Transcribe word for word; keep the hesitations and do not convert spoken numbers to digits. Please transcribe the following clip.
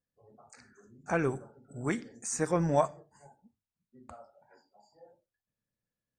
Allô, oui, c'est re-moi.